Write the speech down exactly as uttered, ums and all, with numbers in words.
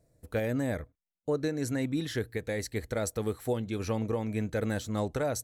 ка ен ер. Один із найбільших китайських трастових фондів Zhongrong International Trust